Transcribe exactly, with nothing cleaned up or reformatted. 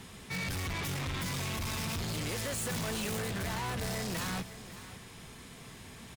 Is there someone you would rather not?